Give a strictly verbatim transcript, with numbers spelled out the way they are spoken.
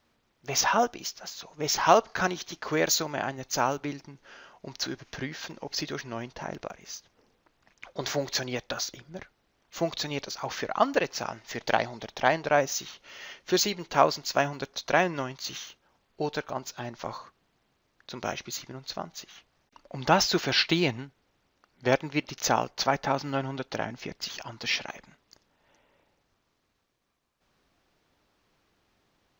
Weshalb ist das so? Weshalb kann ich die Quersumme einer Zahl bilden, um zu überprüfen, ob sie durch neun teilbar ist? Und funktioniert das immer? Funktioniert das auch für andere Zahlen, für dreihundertdreiunddreißig, für siebentausendzweihundertdreiundneunzig oder ganz einfach zum Beispiel siebenundzwanzig? Um das zu verstehen, werden wir die Zahl zweitausendneunhundertdreiundvierzig anders schreiben.